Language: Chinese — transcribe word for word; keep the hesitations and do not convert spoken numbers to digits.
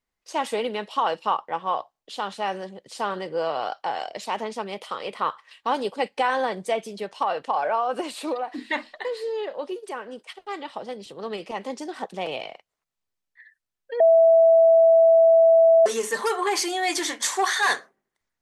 下水里面泡一泡，然后上沙子上那个呃沙滩上面躺一躺，然后你快干了，你再进去泡一泡，然后再出来。但是我跟你讲，你看着好像你什么都没干，但真的很累哎。意思会不会是因为就是出汗，